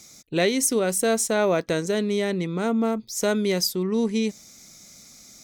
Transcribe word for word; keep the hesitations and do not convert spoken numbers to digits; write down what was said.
Rais wa sasa wa Tanzania ni Mama Samia Suluhu